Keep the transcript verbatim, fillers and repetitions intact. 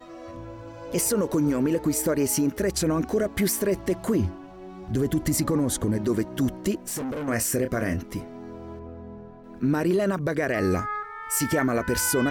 E sono cognomi le cui storie si intrecciano ancora più strette qui, dove tutti si conoscono e dove tutti sembrano essere parenti. Marilena Bagarella si chiama la persona